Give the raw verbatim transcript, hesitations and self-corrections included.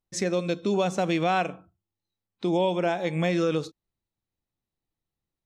donde tú vas a avivar tu obra en medio de los